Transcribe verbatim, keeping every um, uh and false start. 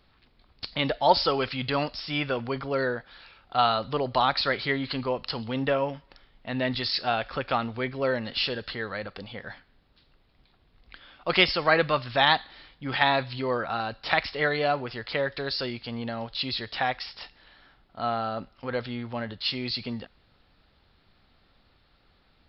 And also, if you don't see the Wiggler uh, little box right here, you can go up to Window and then just uh, click on Wiggler, and it should appear right up in here. Okay, so right above that, you have your uh, text area with your characters, so you can, you know, choose your text, uh, whatever you wanted to choose. You can